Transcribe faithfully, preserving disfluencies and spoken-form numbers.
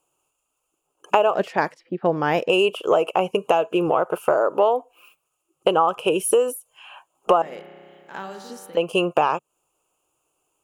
I don't attract people my age. Like, I think that would be more preferable in all cases. But I was just thinking back